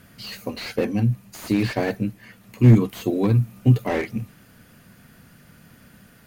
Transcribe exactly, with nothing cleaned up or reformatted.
von Schwämmen, Seescheiden, Bryozoen und Algen.